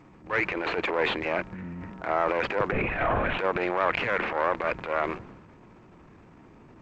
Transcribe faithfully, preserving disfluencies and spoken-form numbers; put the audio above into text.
break in the situation yet. Uh, they're still being, uh, still being well cared for, but um,